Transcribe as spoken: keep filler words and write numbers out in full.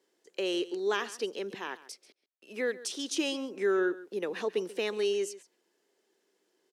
a lasting impact. You're teaching, you're, you know, helping families